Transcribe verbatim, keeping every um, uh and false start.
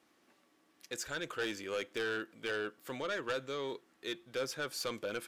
it's kind of crazy. Like they're they're from what I read though, it does have some benefit